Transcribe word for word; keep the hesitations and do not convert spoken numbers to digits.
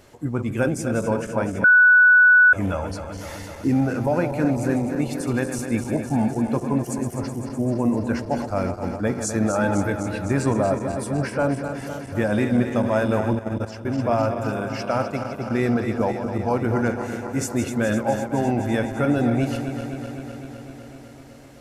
über die Grenzen der deutschsprachigen hinaus. In Worriken sind nicht zuletzt die Gruppenunterkunftsinfrastrukturen und der Sporthallenkomplex in einem wirklich desolaten Zustand. Wir erleben mittlerweile rund um das Schwimmbad äh, Statikprobleme, die Gebäudehülle ist nicht mehr in Ordnung. Wir können nicht